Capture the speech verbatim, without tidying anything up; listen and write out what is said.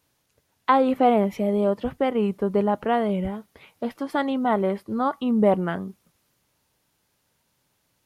A diferencia de otros perritos de la pradera, estos animales no invernan.